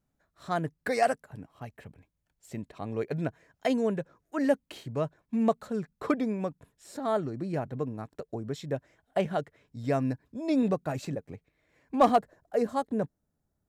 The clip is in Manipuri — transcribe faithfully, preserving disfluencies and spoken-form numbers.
ꯍꯥꯟꯅ ꯀꯌꯥꯔꯛ ꯍꯟꯅ ꯍꯥꯏꯈ꯭ꯔꯕꯅꯤ, ꯁꯤꯟꯊꯥꯡꯂꯣꯏ ꯑꯗꯨꯅ ꯑꯩꯉꯣꯟꯗ ꯎꯠꯂꯛꯈꯤꯕ ꯃꯈꯜ ꯈꯨꯗꯤꯡꯃꯛ ꯁꯥ ꯂꯣꯏꯕ ꯌꯥꯗꯕ ꯉꯥꯛꯇ ꯑꯣꯏꯕꯁꯤꯗ ꯑꯩꯍꯥꯛ ꯌꯥꯝꯅ ꯅꯤꯡꯕ ꯀꯥꯏꯁꯤꯜꯂꯛꯂꯦ ꯫ ꯃꯍꯥꯛ ꯑꯩꯍꯥꯛꯅ